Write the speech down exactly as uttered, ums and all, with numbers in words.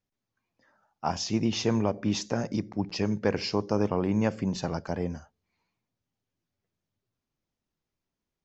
Ací deixem la pista i pugem per sota de la línia fins a la carena.